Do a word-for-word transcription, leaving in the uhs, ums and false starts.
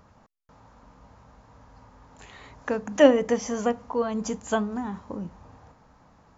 когда это все закончится нахуй